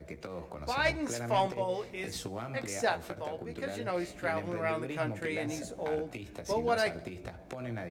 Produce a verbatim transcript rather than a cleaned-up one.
Biden's fumble is acceptable because, you know, he's traveling around the country and he's old. But what I